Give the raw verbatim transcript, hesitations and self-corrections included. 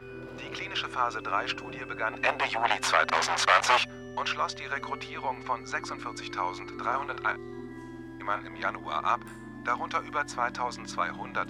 Die klinische Phase drei Studie begann Ende Juli zweitausendzwanzig und schloss die Rekrutierung von sechsundvierzigtausenddreihunderteins Mann im Januar ab, darunter über zweitausendzweihundert